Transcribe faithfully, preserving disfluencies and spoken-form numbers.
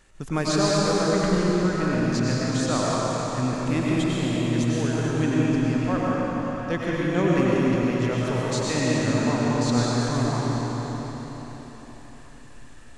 With myself ever between her enemies and herself, and with Gantos King his warrior winning into the apartment, there could be no danger to Major Thorpe standing there alone beside the throne.